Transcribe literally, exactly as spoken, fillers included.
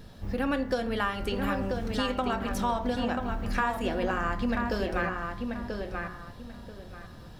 คือถ้ามันเกินเวลาจริงๆทางพี่ต้องรับผิดชอบเรื่องแบบค่าเสียเวลาที่มันเกินมาที่มันเกินมา